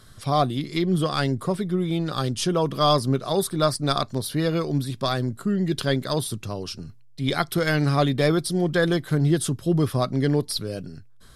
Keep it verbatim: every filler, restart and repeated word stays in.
Farley ebenso ein Coffee Green, ein Chillout-Rasen mit ausgelassener Atmosphäre, um sich bei einem kühlen Getränk auszutauschen. Die aktuellen Harley-Davidson-Modelle können hier zu Probefahrten genutzt werden.